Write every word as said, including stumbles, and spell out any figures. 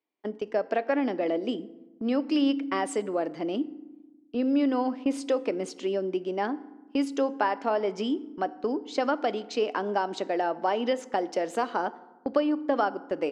ಆಂತಿಕ ಪ್ರಕರಣಗಳಲ್ಲಿ nucleic acid ವರ್ಧನೆ, ಇಮ್ಯುನೋಹಿಸ್ಟೋಕೆಮಿಸ್ಟ್ರಿಯೊಂದಿಗಿನ ಹಿಸ್ಟೋಪ್ಯಾಥಾಲಜಿ ಮತ್ತು ಶವ ಪರೀಕ್ಷೆ ಅಂಗಾಂಶಗಳ ವೈರಸ್ ಕಲ್ಚರ್ ಸಹ ಉಪಯುಕ್ತವಾಗುತ್ತದೆ.